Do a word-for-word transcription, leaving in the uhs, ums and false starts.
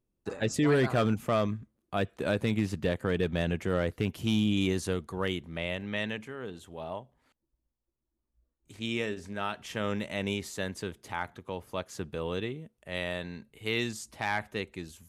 I see where you're coming from. I th I think he's a decorated manager. I think he is a great man manager as well. He has not shown any sense of tactical flexibility, and his tactic is